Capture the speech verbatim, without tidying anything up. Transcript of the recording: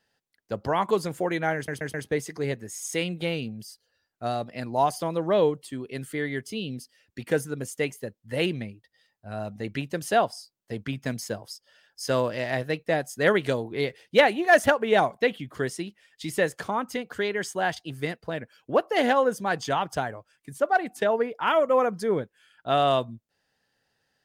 The Broncos and 49ers basically had the same games um, and lost on the road to inferior teams because of the mistakes that they made. Uh, they beat themselves. They beat themselves. So I think that's, there we go. Yeah, you guys help me out. Thank you, Chrissy. She says content creator slash event planner. What the hell is my job title? Can somebody tell me? I don't know what I'm doing. Um,